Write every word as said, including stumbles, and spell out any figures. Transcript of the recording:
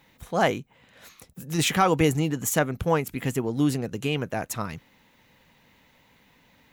play. The Chicago Bears needed the seven points because they were losing at the game at that time.